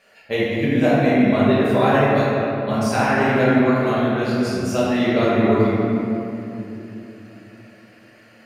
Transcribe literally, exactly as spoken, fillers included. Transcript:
Hey, you can do that maybe Monday to Friday, but on Saturday, you gotta be working on your business, and Sunday, you gotta be working